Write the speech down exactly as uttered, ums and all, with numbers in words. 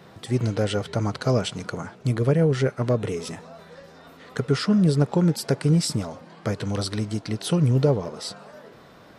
Тут видно даже автомат Калашникова, не говоря уже об обрезе. Капюшон незнакомец так и не снял, поэтому разглядеть лицо не удавалось.